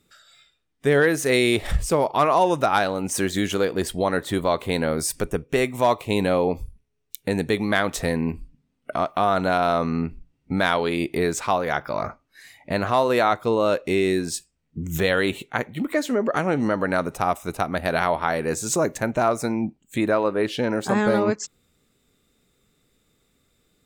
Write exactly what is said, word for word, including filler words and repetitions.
There is a... So on all of the islands, there's usually at least one or two volcanoes. But the big volcano and the big mountain uh, on um, Maui is Haleakala. And Haleakala is very... I, do you guys remember? I don't even remember now the top, the top of my head how high it is. It's like ten thousand feet elevation or something. I don't know. It's...